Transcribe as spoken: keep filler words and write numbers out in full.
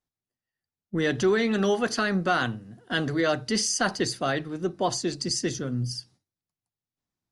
We are doing an overtime ban, and we are dissatisfied with the boss's decisions.